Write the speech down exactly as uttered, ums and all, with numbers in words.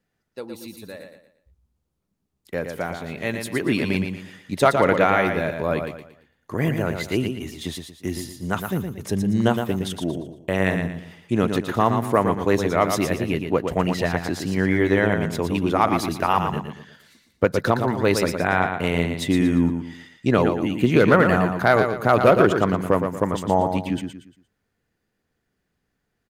that we see today. Yeah, it's fascinating. And it's really, I mean, you talk about a guy that, like, Grand Valley State is just is nothing. It's a nothing school. And, you know, to come from a place like, obviously, I think he had, what, twenty sacks his senior year there? I mean, so he was obviously dominant. But to come from a place like that and to, you know, because you got to remember now, Kyle, Kyle Duggar is coming from, from a small D two